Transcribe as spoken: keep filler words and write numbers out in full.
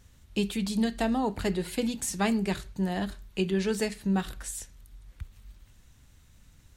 Étudie notamment auprès de Felix Weingartner et de Joseph Marx.